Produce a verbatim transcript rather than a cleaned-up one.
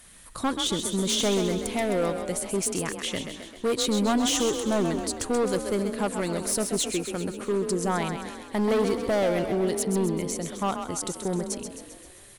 Conscious in the shame and terror of this hasty action, which in one short moment tore the thin covering of sophistry from the cruel design, and laid it bare in all its meanness and heartless deformity.